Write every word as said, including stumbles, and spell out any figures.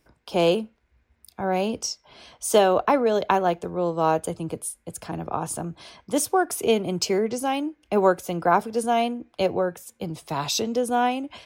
Okay. All right. So I really, I like the rule of odds. I think it's, it's kind of awesome. This works in interior design. It works in graphic design. It works in fashion design.